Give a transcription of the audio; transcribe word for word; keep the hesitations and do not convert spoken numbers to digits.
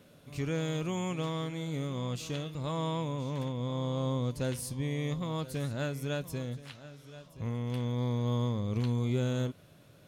رونانی عاشق ها، تسبیحات حضرت روی